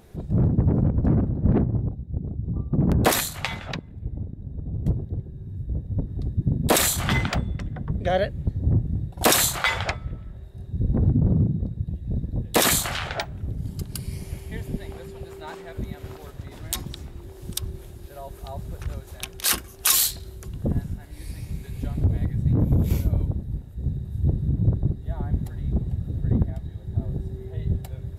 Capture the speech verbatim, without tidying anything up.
Got it? Here's the thing, this one does not have the M four feed ramps. That I'll, I'll put those in. And I'm using the junk magazine, so yeah, I'm pretty pretty happy with how it's. Hey, the